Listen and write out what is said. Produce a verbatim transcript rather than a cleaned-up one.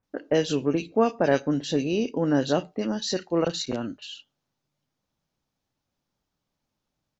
És obliqua per aconseguir unes òptimes circulacions.